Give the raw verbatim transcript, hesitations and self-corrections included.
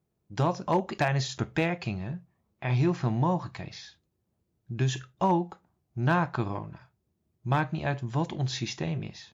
dat ook tijdens beperkingen er heel veel mogelijk is. Dus ook na corona. Maakt niet uit wat ons systeem is.